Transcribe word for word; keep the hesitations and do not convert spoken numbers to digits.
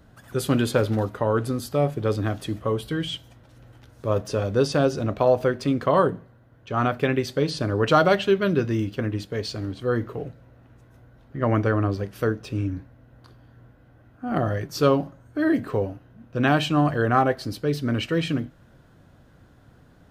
This one just has more cards and stuff. It doesn't have two posters. But uh, this has an Apollo thirteen card. John F. Kennedy Space Center, which I've actually been to the Kennedy Space Center. It's very cool. I think I went there when I was like thirteen. Alright, so very cool. The National Aeronautics and Space Administration